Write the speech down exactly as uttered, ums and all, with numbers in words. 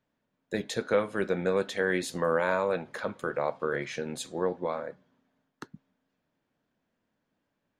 They took over the military's morale and comfort operations worldwide.